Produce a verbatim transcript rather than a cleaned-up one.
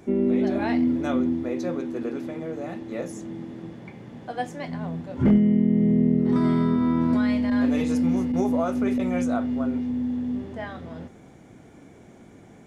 Major. Is that right? No, major with the little finger there. Yes. Oh, that's ma oh, good. And then minor. And then you just move move all three fingers up. One. Down one.